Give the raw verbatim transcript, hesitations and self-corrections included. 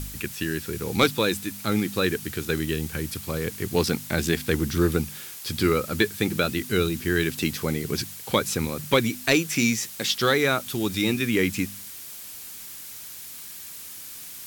take it seriously at all. Most players did, only played it because they were getting paid to play it. It wasn't as if they were driven to do it. A bit. Think about the early period of T twenty. It was quite similar. By the eighties, Australia, towards the end of the eighties,